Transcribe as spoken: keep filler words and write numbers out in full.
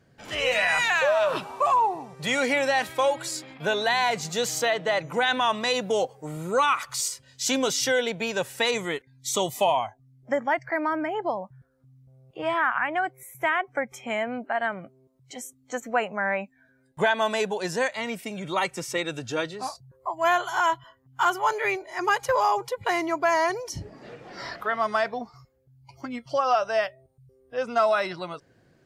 Yeah! Oh. Do you hear that, folks? The lads just said that Grandma Mabel rocks. She must surely be the favorite so far. They liked Grandma Mabel. Yeah, I know it's sad for Tim, but um, just just wait, Murray. Grandma Mabel, is there anything you'd like to say to the judges? Uh, well, uh, I was wondering, am I too old to play in your band? Grandma Mabel, when you play like that, there's no age limit.